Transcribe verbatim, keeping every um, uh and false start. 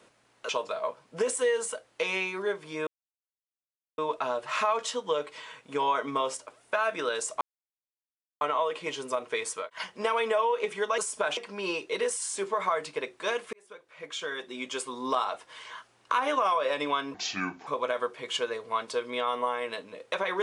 though. This is a review of how to look your most fabulous on all occasions on Facebook. Now I know if you're like special like me, it is super hard to get a good Facebook picture that you just love. I allow anyone to put whatever picture they want of me online, and if I really